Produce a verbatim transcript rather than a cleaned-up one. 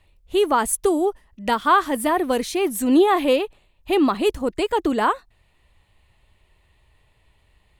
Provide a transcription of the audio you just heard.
ही वास्तू दहा हजार वर्षे जुनी आहे हे माहीत होते का तुला?